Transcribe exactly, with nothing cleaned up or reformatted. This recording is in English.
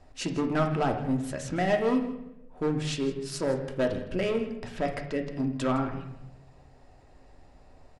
She did not like Princess Mary, whom she thought very plain, affected and dry.